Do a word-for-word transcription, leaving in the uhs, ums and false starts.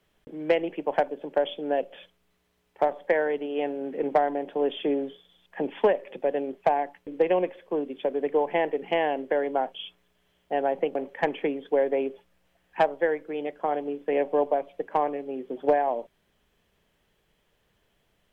Many people have this impression that prosperity and environmental issues conflict, but in fact, they don't exclude each other. They go hand in hand very much. And I think in countries where they have very green economies, they have robust economies as well.